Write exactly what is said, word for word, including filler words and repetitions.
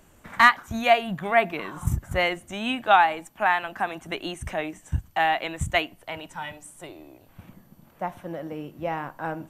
At Yay Gregors says, do you guys plan on coming to the East Coast uh, in the States anytime soon? Definitely, yeah. Um,